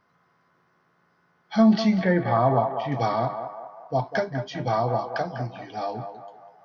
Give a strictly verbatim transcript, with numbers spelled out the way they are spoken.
香煎雞扒或豬扒或吉列豬扒或吉列魚柳